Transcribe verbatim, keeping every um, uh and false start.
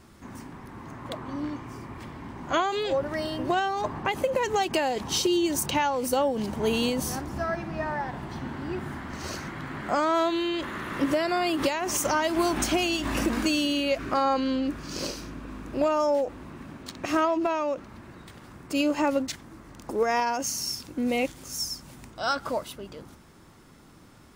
Um, ordering. Well, I think I'd like a cheese calzone, please. I'm sorry, we are out of cheese. Um, then I guess I will take the, um, well, how about, do you have a grass mix? Uh, of course we do.